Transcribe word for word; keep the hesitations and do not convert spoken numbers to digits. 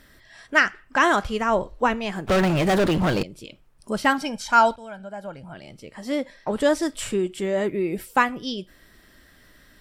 那刚刚有提到我外面很多人也在做灵魂连接，我相信超多人都在做灵魂连接，可是我觉得是取决于翻译。